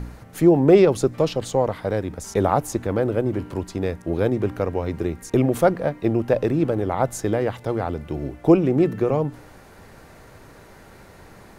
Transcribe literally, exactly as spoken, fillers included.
فيهم مية وستاشر سعر حراري بس. العدس كمان غني بالبروتينات وغني بالكربوهيدرات. المفاجأة انه تقريبا العدس لا يحتوي على الدهون. كل مية جرام